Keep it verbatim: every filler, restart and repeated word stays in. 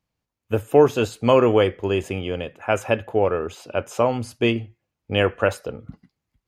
The force's motorway policing unit has headquarters at Salmsby, near Preston.